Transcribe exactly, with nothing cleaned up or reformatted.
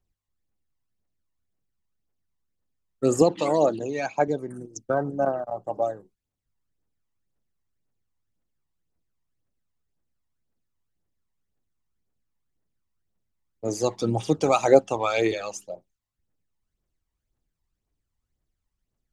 بالظبط، اه، اللي هي حاجه بالنسبه لنا طبيعيه. بالظبط، المفروض تبقى حاجات طبيعيه اصلا.